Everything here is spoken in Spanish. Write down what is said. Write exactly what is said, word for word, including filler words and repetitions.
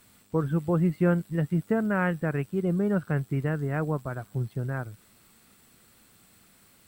Por su posición, la cisterna alta requiere menos cantidad de agua para funcionar.